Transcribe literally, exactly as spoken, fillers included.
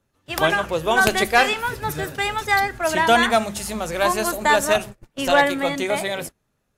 Y bueno, bueno, pues vamos a checar. Nos despedimos ya del programa. Sintónica, muchísimas gracias. Un, Un placer estar aquí contigo, señores.